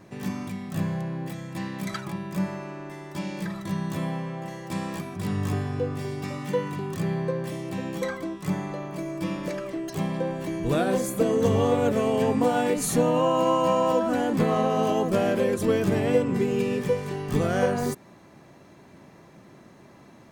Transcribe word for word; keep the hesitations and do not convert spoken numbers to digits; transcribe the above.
Bless the Lord, O my soul, and all that is within me. Bless